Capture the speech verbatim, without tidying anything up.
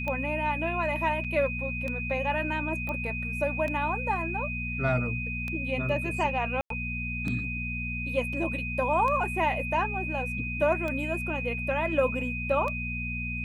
poner a, no me iba a dejar que, que me pegara nada más porque pues, soy buena onda, ¿no? Claro. Y entonces claro agarró y es, lo gritó, o sea, estábamos los todos reunidos con la directora, lo gritó